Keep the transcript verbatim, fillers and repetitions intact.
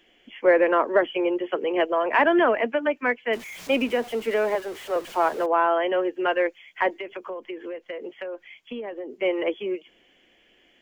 swear they're not rushing into something headlong. I don't know. But like Mark said, maybe Justin Trudeau hasn't smoked pot in a while. I know his mother had difficulties with it, and so he hasn't been a huge